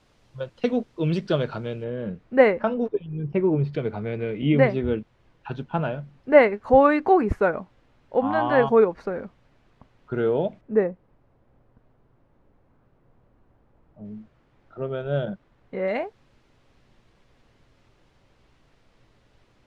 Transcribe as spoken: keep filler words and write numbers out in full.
그러면 태국 음식점에 가면은 네. 한국에 있는 태국 음식점에 가면은 이 네. 음식을 자주 파나요? 네. 거의 꼭 있어요. 없는 데 아, 거의 없어요. 그래요? 네. 음, 그러면은 예.